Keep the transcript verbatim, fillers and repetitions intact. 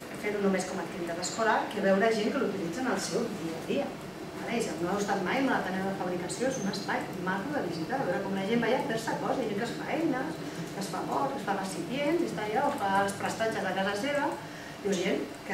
fer-ho només com a activitat escolar que veure gent que l'utilitza en el seu dia a dia. I si no heu estat mai en l'Ateneu de Fabricació, és un espai maco de visitar, veure com la gent va allà a fer-se coses, hi ha gent que es fa eines, que es fa porc, que es fa recipients, està allà, o fa els prestatges a casa seva, i és gent que